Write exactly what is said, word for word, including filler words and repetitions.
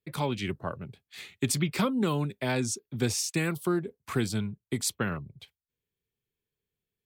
psychology department. It's become known as the Stanford Prison Experiment.